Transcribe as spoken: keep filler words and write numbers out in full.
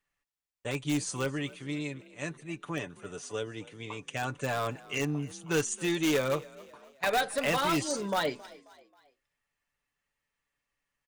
Thank you, celebrity comedian Anthony Quinn, for the Celebrity Comedian Countdown in the studio. How about some Anthony's... volume, Mike?